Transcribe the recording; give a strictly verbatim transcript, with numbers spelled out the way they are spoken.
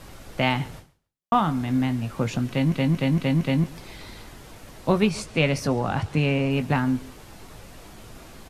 Det är med människor som den, den, den, den, den. Och visst är det så att det ibland